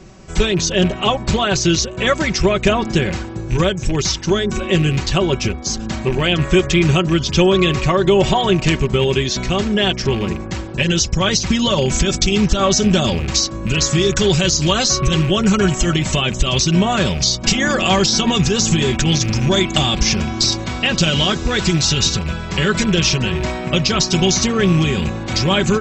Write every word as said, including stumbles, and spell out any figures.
thinks and outclasses every truck out there. Bred for strength and intelligence, the Ram fifteen hundred's towing and cargo hauling capabilities come naturally and is priced below fifteen thousand dollars. This vehicle has less than one hundred thirty-five thousand miles. Here are some of this vehicle's great options: anti-lock braking system, air conditioning, adjustable steering wheel, driver